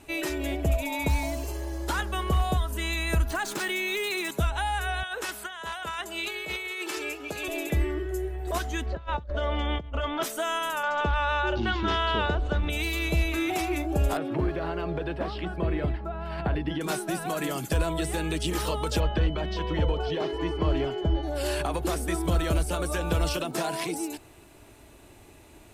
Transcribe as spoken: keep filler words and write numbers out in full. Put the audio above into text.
قلبم رو زیر چشم ریقه سنگین تو جو تقدم رمسر نمه زمین از بوی دهنم بده تشخیص ماریان علی دیگه مستیس ماریان دلم یه زندگی میخواد با جاده این بچه توی بطری هستیس ماریان هوا پس نیست ماریان از همه زندانا شدم ترخیص